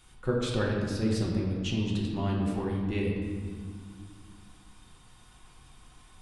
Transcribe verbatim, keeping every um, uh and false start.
Kirk started to say something but changed his mind before he did.